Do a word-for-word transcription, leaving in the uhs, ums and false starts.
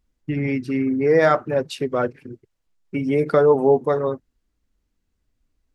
जी जी, ये आपने अच्छी बात की कि ये करो वो करो।